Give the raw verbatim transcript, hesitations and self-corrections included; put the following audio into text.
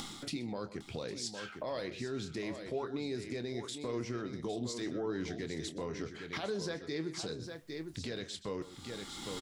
Team Marketplace. All right, here's Dave Portnoy is getting exposure. The Golden State Warriors are getting exposure. How does Zach Davidson get exposed? Get exposed?